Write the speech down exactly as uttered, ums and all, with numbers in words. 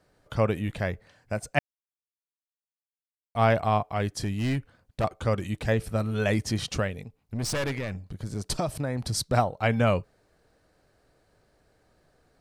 co dot U K. That's I R I T U dot co dot U K for the latest training. Let me say it again because it's a tough name to spell. I know.